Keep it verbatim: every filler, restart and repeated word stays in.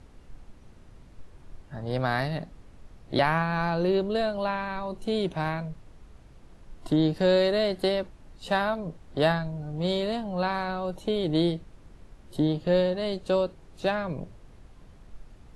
อันนี้ไหมอย่าลืมเรื่องราวที่ผ่านที่เคยได้เจ็บช้ำยังมีเรื่องราวที่ดีที่เคยได้จดจำ